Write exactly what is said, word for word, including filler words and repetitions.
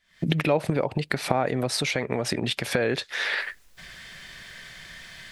laufen wir auch nicht Gefahr, ihm was zu schenken, was ihm nicht gefällt.